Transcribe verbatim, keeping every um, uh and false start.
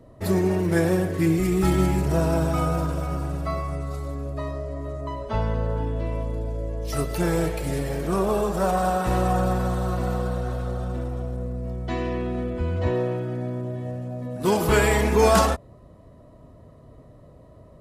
Tú me pidas, yo te quiero dar. No vengo a